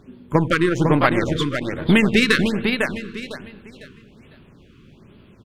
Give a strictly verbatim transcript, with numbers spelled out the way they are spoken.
compañeros y compañeras. Mentira, mentira, mentira, mentira.